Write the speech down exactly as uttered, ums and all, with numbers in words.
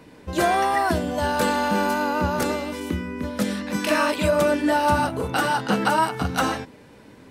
Your love, I got your love. Uh, uh, uh, uh, uh.